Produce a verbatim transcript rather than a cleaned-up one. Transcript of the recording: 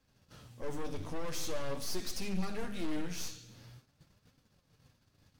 over the course of sixteen hundred years,